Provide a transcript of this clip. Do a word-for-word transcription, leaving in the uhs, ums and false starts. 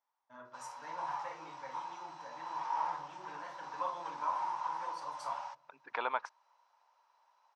آه، بس دايما هتلاقي ان الباقيين ليهم تقدير واحترام وليهم من الاخر دماغهم اللي بيعرفوا يفكروا فيها ويتصرفوا صح. انت كلامك